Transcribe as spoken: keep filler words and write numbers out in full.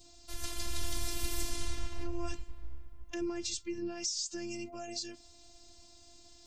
You know what? That might just be the nicest thing anybody's ever